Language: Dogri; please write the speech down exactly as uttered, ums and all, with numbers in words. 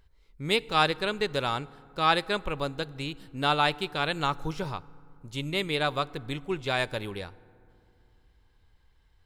में कार्यक्रम दे दुरान कार्यक्रम प्रबंधक दी नलायकी कारण नाखुश हा, जि'न्नै मेरा वक्त बिलकुल जाया करी ओड़ेआ।